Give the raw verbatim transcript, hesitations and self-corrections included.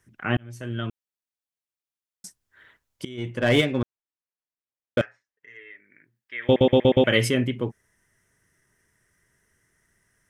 Ah, no me sale el nombre. Que traían como eh, que vos parecían tipo